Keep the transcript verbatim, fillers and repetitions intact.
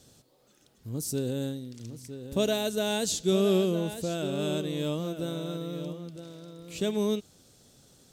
حسین پر از اشک و فریادم که